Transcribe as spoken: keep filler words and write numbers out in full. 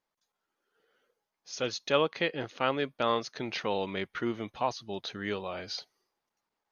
Such delicate and finely balanced control may prove impossible to realize.